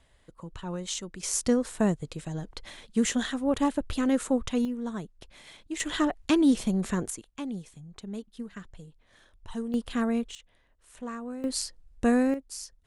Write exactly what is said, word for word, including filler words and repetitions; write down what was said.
Vocal powers shall be still further developed. You shall have whatever pianoforte you like. You shall have anything fancy, anything to make you happy. Pony carriage, flowers, birds,